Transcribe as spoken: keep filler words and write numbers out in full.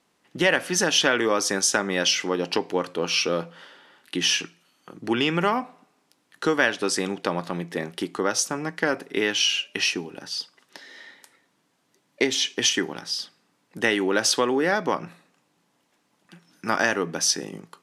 gyere, fizess elő az én személyes vagy a csoportos kis bulimra, kövesd az én utamat, amit én kiköveztem neked, és, és jó lesz. És, és jó lesz. De jó lesz valójában? Na, erről beszéljünk.